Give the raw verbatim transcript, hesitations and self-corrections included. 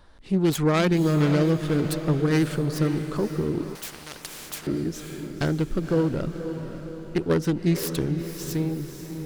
He was riding on an elephant away from some cocoa trees and a pagoda. It was an Eastern scene.